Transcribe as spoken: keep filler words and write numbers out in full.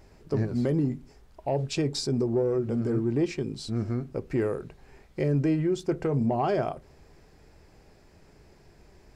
the yes. many objects in the world and mm-hmm. their relations mm-hmm. appeared. And they used the term Maya